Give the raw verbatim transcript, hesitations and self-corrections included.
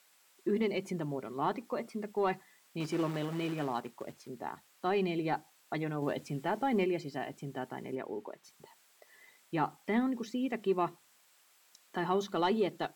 yhden etsintämuodon laatikkoetsintäkoe, niin silloin meillä on neljä laatikkoetsintää, tai neljä ajoneuvoetsintää, tai neljä sisäetsintää, tai neljä ulkoetsintää. Ja tämä on niin kuin siitä kiva tai hauska laji, että